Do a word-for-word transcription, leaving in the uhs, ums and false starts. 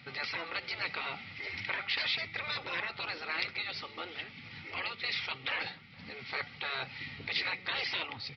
तो जैसे अमृत जी ने कहा, रक्षा क्षेत्र में भारत और इजराइल के जो संबंध है बहुत ही सुदृढ़ है। इनफैक्ट पिछले कई सालों से